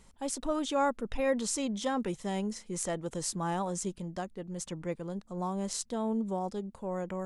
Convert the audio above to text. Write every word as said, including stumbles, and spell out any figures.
"I suppose you are prepared to see jumpy things," he said with a smile as he conducted Mister Briggerland along a stone-vaulted corridor.